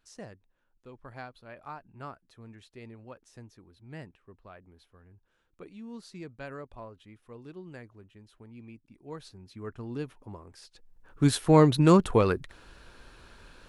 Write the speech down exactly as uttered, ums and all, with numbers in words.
said, though perhaps I ought not to understand in what sense it was meant," replied Miss Vernon. "But you will see a better apology for a little negligence when you meet the Orsons you are to live amongst, whose forms no toilet